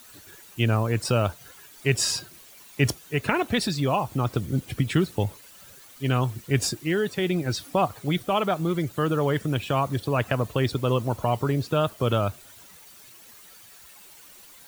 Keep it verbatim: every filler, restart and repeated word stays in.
You know, it's a, it's, it's, it kind of pisses you off, not to, to be truthful. You know, it's irritating as fuck. We've thought about moving further away from the shop just to like have a place with a little bit more property and stuff, but uh,